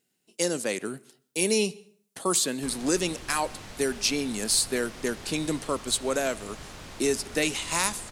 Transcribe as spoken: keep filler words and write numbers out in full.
innovator, any person who's living out their genius, their, their kingdom purpose, whatever, is they have